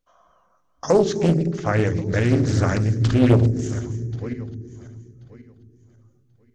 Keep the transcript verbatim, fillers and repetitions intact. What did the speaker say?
Ausgiebig feiert Mel seinen Triumph.